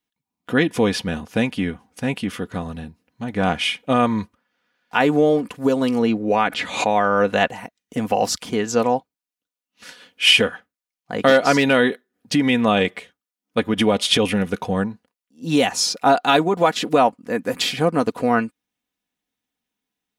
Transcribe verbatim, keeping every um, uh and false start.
Great voicemail. Thank you. Thank you for calling in. My gosh. Um, I won't willingly watch horror that involves kids at all. Sure. Like, or, I mean, are, do you mean like, like, would you watch Children of the Corn? Yes. Uh, I would watch, well, uh, Children of the Corn,